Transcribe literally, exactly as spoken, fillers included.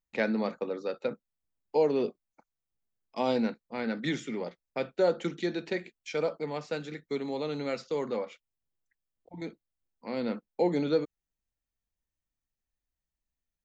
Kendi markaları zaten. Orada aynen aynen bir sürü var. Hatta Türkiye'de tek şarap ve mahzencilik bölümü olan üniversite orada var. O gün aynen. O günü de